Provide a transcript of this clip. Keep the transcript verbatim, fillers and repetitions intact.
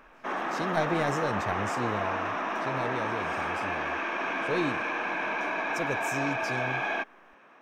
新台币还是很强势哦，新台币还是很强势哦，所以这个资金